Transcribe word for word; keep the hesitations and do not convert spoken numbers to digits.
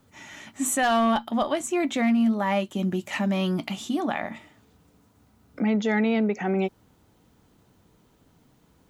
So what was your journey like in becoming a healer? My journey in becoming a